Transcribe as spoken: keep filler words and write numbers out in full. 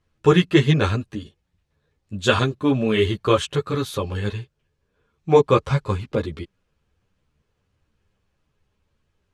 ପରି କେହି ନାହାନ୍ତି, ଯାହାଙ୍କୁ ମୁଁ ଏହି କଷ୍ଟକର ସମୟରେ ମୋ କଥା କହିପାରିବି।